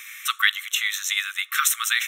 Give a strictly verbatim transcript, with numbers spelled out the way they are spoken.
The upgrade you could choose is either the customization